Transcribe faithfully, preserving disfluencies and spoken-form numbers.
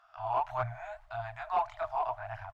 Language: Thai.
อ๋อผลเอ่อเนื้องอกที่กระเพาะออกมานะครับ